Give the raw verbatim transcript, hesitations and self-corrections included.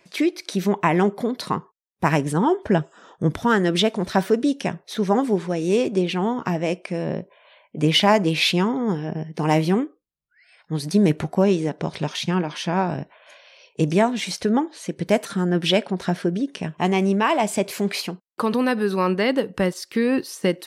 attitudes qui vont à l'encontre. Par exemple, on prend un objet contraphobique. Souvent, vous voyez des gens avec euh, des chats, des chiens euh, dans l'avion. On se dit, mais pourquoi ils apportent leurs chiens, leurs chats euh... Eh bien, justement, c'est peut-être un objet contraphobique. Un animal a cette fonction. Quand on a besoin d'aide, parce que cette